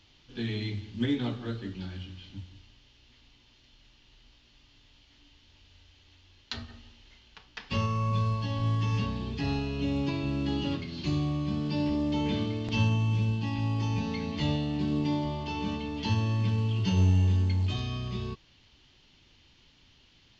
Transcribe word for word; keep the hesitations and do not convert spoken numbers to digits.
They may not recognize it.